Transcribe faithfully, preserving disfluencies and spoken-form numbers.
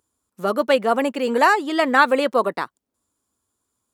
வகுப்பை கவனிக்கிறீங்களா இல்ல நான் வெளிய போகட்டா?